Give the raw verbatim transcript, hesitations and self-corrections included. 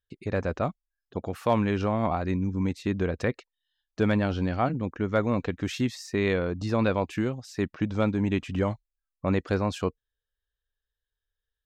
et la data. Donc, on forme les gens à des nouveaux métiers de la tech de manière générale. Donc, le wagon, en quelques chiffres, c'est euh, dix ans d'aventure, c'est plus de vingt-deux mille étudiants. On est présent sur